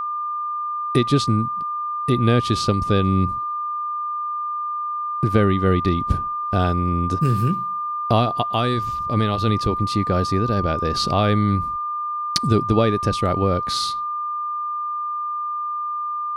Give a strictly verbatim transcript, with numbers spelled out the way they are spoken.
it just it nurtures something very, very deep. And mm-hmm. I, I've, I mean, I was only talking to you guys the other day about this. I'm the the way that Tesseract works.